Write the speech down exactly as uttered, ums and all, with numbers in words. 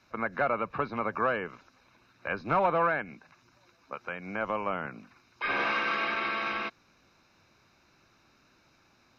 in the gut of the prison of the grave. There's no other end, but they never learn.